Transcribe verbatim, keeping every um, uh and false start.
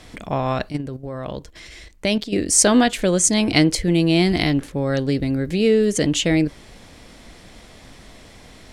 awe in the world. Thank you so much for listening and tuning in, and for leaving reviews and sharing the